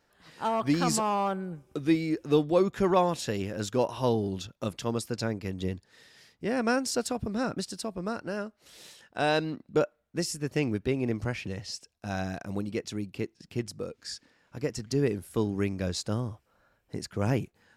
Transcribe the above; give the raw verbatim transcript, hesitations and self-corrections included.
Oh, These, come on. The, the wokerati has got hold of Thomas the Tank Engine. Yeah, man, Sir Topham Hatt, Mister Topham Hatt now. Um, but this is the thing with being an impressionist, uh, and when you get to read kids, kids' books, I get to do it in full Ringo Starr. It's great.